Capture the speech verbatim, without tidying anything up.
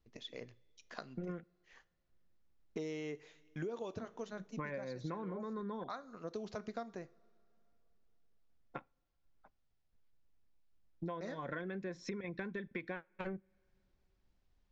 Métese el picante. Mm. Eh, luego, otras cosas típicas. Pues no, no, no, no, no. Ah, ¿no te gusta el picante? Ah. No, ¿Eh? no, realmente sí me encanta el picante.